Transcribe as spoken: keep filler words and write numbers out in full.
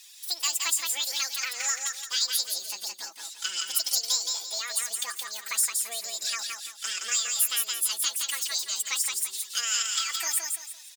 I think those questions really helped unlock that interview for people, uh, particularly me. The answers we got from your questions really helped uh, my understanding. So thanks for contributing those questions. Uh, of course,